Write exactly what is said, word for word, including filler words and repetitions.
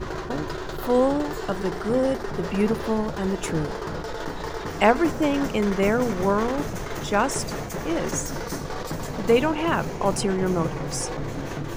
full of the good, the beautiful, and the true. Everything in their world just is. They don't have ulterior motives.